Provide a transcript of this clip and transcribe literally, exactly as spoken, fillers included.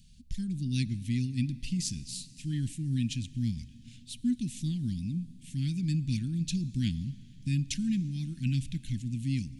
part of a leg of veal into pieces, three or four inches broad. Sprinkle flour on them, fry them in butter until brown, then turn in water enough to cover the veal.